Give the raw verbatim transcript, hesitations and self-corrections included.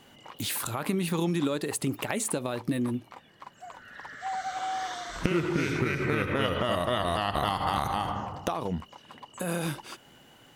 Ich frage mich, warum die Leute es den Geisterwald nennen. Darum. Äh,